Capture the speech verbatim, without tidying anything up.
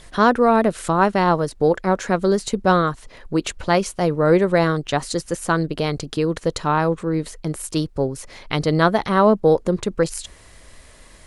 Hard ride of five hours brought our travellers to Bath, which place they rode around just as the sun began to gild the tiled roofs and steeples, and another hour brought them to Bristol.